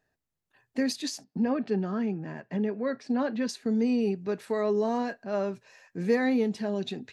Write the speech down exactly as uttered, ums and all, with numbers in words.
There's just no denying that, and it works not just for me, but for a lot of very intelligent